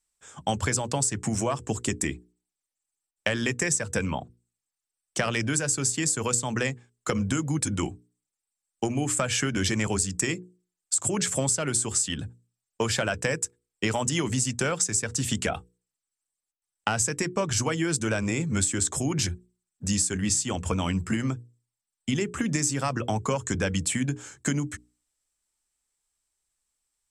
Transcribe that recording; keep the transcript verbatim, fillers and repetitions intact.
en présentant ses pouvoirs pour quêter. Elle l'était certainement, car les deux associés se ressemblaient comme deux gouttes d'eau. Au mot fâcheux de générosité, Scrooge fronça le sourcil, hocha la tête et rendit au visiteur ses certificats. « À cette époque joyeuse de l'année, monsieur Scrooge, dit celui-ci en prenant une plume, il est plus désirable encore que d'habitude que nous